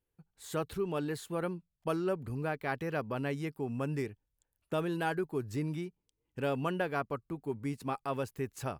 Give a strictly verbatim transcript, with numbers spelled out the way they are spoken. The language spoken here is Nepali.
सथ्रुमल्लेश्वरम् पल्लव ढुङ्गा काटेर बनाइएको मन्दिर तमिलनाडुको जिन्गी र मन्डगापट्टूको बिचमा अवस्थित छ।